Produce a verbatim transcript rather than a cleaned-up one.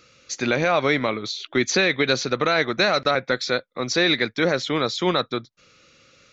Eestile hea võimalus, kuid see, kuidas seda praegu teha tahetakse, on selgelt ühes suunas suunatud.